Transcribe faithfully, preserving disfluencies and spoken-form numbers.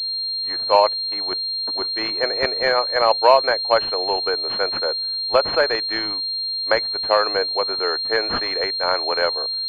you thought he would, would be? And, and, and I'll broaden that question a little bit in the sense that, let's say they do make the tournament, whether they're a ten seed, eight, nine, whatever.